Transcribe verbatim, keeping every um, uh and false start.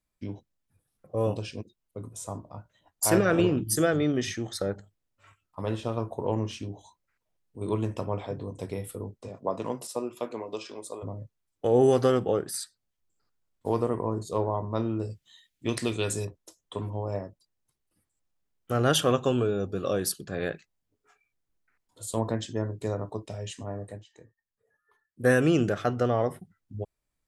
شيوخ. اه. مرضاش يقول لك بس عم قاعد سمع بيقول مين سمع مين من الشيوخ ساعتها؟ عمال يشغل قرآن وشيوخ، ويقول لي انت ملحد وانت كافر وبتاع. وبعدين قمت اصلي الفجر، ما رضاش يقوم يصلي معايا. وهو ضارب ايس. هو ضرب ايس، اه، وعمال يطلق غازات طول ما هو قاعد. ملهاش علاقة م- بالايس متهيألي. بس هو ما كانش بيعمل كده، انا كنت عايش معاه ما كانش كده. ده مين ده؟ حد انا اعرفه؟